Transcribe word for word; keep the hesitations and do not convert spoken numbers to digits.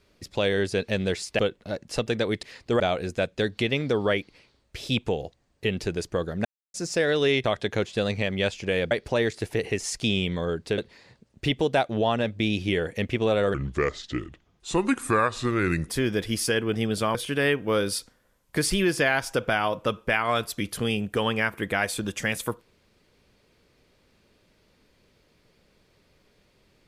these players and, and their staff. But uh, something that we the about is that they're getting the right people into this program. Not necessarily talked to Coach Dillingham yesterday about players to fit his scheme or to people that want to be here and people that are invested. Something fascinating too that he said when he was on yesterday was because he was asked about the balance between going after guys through the transfer